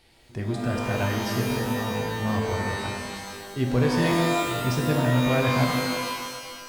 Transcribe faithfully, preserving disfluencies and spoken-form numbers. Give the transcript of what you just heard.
Te gusta estar ahí siempre, no, no lo puedes dejar. Y por ese, ese tema no lo puedes dejar